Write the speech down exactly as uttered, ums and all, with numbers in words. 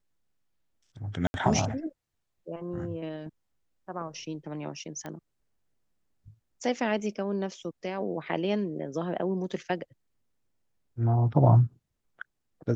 ربنا يرحمها مش يا رب. كبير مم. يعني سبعة وعشرين تمانية وعشرين سنة. سيف عادي يكون نفسه بتاعه، وحاليا ظاهر قوي موت الفجأة. ما طبعا